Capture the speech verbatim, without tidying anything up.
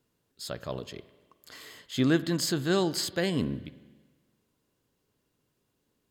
psychology. She lived in Seville, Spain,